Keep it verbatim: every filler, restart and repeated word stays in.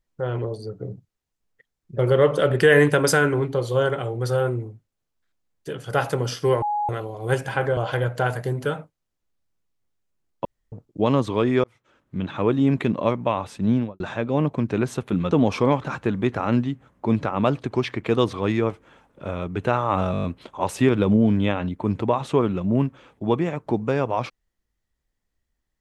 فاهم قصدك. انت جربت قبل كده يعني انت مثلا وانت صغير او مثلا فتحت مشروع او عملت حاجه حاجه بتاعتك انت؟ وانا صغير، من حوالي يمكن اربع سنين ولا حاجه، وانا كنت لسه في المدرسه، مشروع تحت البيت عندي. كنت عملت كشك كده صغير، آه، بتاع آه، عصير ليمون. يعني كنت بعصر الليمون وببيع الكوبايه بعشرة.